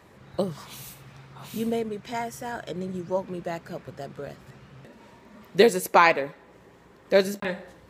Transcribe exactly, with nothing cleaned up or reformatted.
Oh, you made me pass out and then you woke me back up with that breath. There's a spider. There's a spider.